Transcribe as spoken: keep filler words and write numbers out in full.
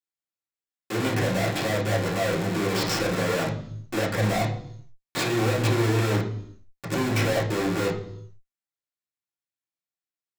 When you come back to our back at night, we'll be able to set that up. Yeah, come back. So you went to the food truck where you go